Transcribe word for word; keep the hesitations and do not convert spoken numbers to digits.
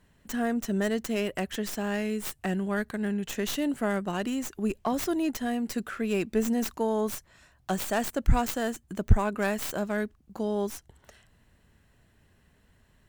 time to meditate, exercise, and work on our nutrition for our bodies, we also need time to create business goals, assess the process, the progress of our goals,